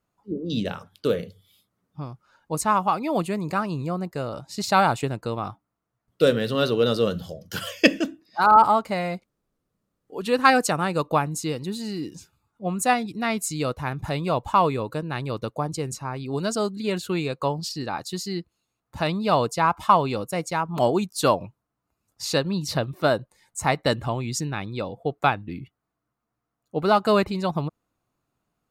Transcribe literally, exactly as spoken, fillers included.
故意啦，对。嗯，我插的话，因为我觉得你刚刚引用那个是萧亚轩的歌吗？对，没错，那首歌那时候很红。对啊、oh, ，OK。我觉得他有讲到一个关键，就是我们在那一集有谈朋友、炮友跟男友的关键差异。我那时候列出一个公式啦，就是朋友加炮友再加某一种神秘成分，才等同于是男友或伴侣。我不知道各位听众同不